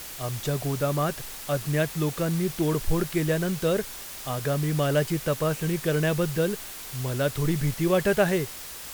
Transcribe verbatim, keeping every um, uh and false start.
आमच्या गोदामात अज्ञात लोकांनी तोडफोड केल्यानंतर आगामी मालाची तपासणी करण्याबद्दल मला थोडी भीती वाटत आहे.